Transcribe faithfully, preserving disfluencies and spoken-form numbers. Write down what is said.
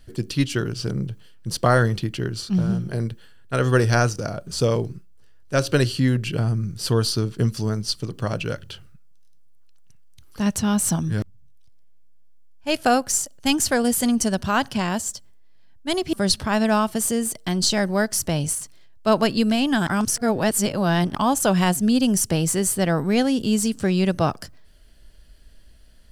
the teachers and inspiring teachers. Mm-hmm. Um, and not everybody has that. So that's been a huge um, source of influence for the project. That's awesome. Yeah. Hey folks, thanks for listening to the podcast. Many people have private offices and shared workspace, but what you may not know also has meeting spaces that are really easy for you to book.